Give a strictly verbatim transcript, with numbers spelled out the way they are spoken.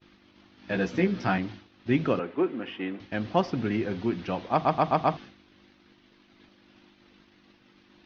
At the same time, they got a good machine and possibly a good job after.